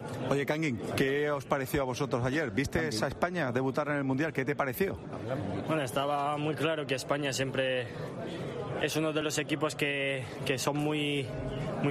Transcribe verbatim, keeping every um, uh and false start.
Oye, Kangin, ¿qué os pareció a vosotros ayer? ¿Viste a España debutar en el Mundial? ¿Qué te pareció? Bueno, estaba muy claro que España siempre es uno de los equipos que, que son muy, muy